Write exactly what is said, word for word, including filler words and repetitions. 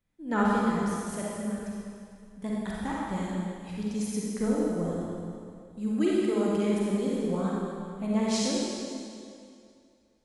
Nothing else, said the knight. Then attack them if it is to go well. You will go against the little one, and I shall